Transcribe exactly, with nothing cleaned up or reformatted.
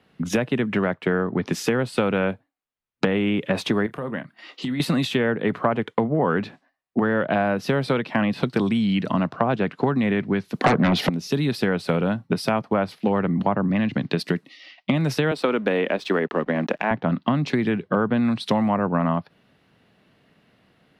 executive director with the Sarasota Bay Estuary Program. He recently shared a project award where uh, Sarasota County took the lead on a project coordinated with the partners from the City of Sarasota, the Southwest Florida Water Management District, and the Sarasota Bay Estuary Program to act on untreated urban stormwater runoff